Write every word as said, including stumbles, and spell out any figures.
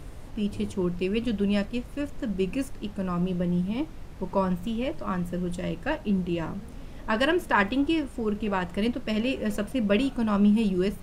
पीछे छोड़ते हुए जो दुनिया की फिफ्थ बिगेस्ट इकोनॉमी बनी है वो कौन सी है? तो आंसर हो जाएगा इंडिया। अगर हम स्टार्टिंग के फोर की बात करें तो पहले सबसे बड़ी इकोनॉमी है यूएस